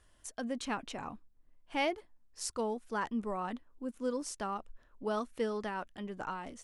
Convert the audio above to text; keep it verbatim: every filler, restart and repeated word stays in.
of the chow chow. Head, skull flat and broad, with little stop, well filled out under the eyes.